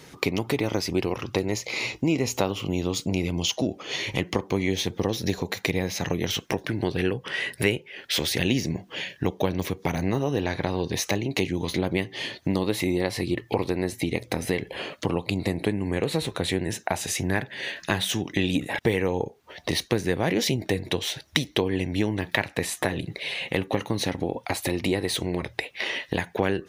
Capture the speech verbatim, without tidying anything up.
que no quería recibir órdenes ni de Estados Unidos ni de Moscú. El propio Josip Broz dijo que quería desarrollar su propio modelo de socialismo, lo cual no fue para nada del agrado de Stalin que Yugoslavia no decidiera seguir órdenes directas de él, por lo que intentó en numerosas ocasiones asesinar a su líder. Pero después de varios intentos, Tito le envió una carta a Stalin, el cual conservó hasta el día de su muerte, la cual